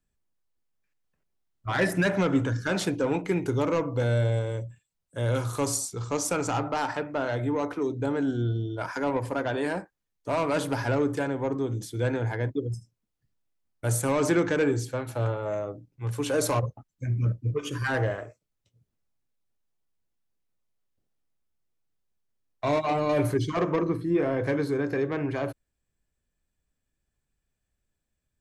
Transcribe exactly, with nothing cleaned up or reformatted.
عايز سناك ما بيتخنش، انت ممكن تجرب آه، آه، خس خس. انا ساعات بقى احب اجيبه اكله قدام الحاجه اللي بتفرج عليها. طبعا مبقاش بحلاوه يعني برضو السوداني والحاجات دي، بس بس هو زيرو كالوريز فاهم، فما فيهوش اي سعرات، انت ما بتاكلش حاجه يعني. اه اه الفشار برضو فيه آه، كالوريز قليله تقريبا، مش عارف.